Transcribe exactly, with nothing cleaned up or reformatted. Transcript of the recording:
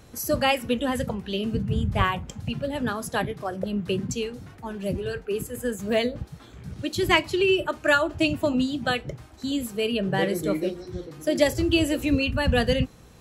So guys, Bintu has a complaint with me that people have now started calling him Bintu on regular basis as well, which is actually a proud thing for me, but he's very embarrassed of it. So just in case if you meet my brother in